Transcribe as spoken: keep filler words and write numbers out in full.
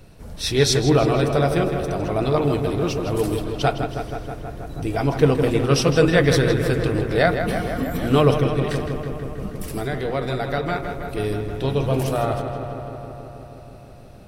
Si es segura o no la instalación, estamos hablando de algo muy peligroso. De algo muy, o sea, digamos que lo peligroso tendría que ser el centro nuclear, no los que lo dirigen. De manera que guarden la calma, que todos vamos a...